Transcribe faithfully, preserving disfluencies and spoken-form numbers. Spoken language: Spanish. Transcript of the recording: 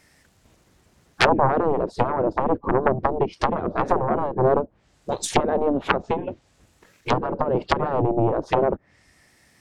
Vamos a ver de la ciudad de Buenos Aires con un montón de historias. Eso nos van a detener cien años fácil y hablar toda la historia de la inmigración.